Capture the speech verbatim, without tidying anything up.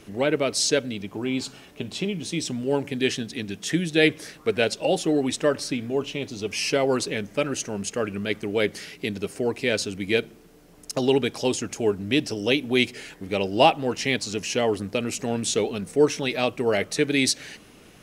right about seventy degrees. Continue to see some warm conditions into Tuesday, but that's also where we start to see more chances of showers and thunderstorms starting to make their way into the forecast as we get a little bit closer toward mid to late week. We've got a lot more chances of showers and thunderstorms, so unfortunately outdoor activities